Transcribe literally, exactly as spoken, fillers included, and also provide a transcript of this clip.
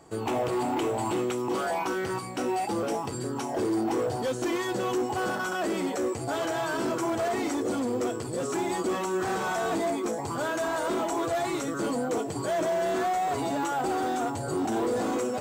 يسيد الله أنا وليته يسيد الله أنا وليته